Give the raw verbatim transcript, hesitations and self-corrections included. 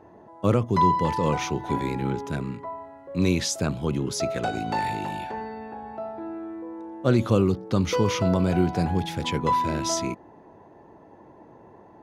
A rakodópart alsó kövén ültem. Néztem, hogy úszik el a dinnyehéj. Alig hallottam, sorsomba merülten, hogy fecseg a felszín.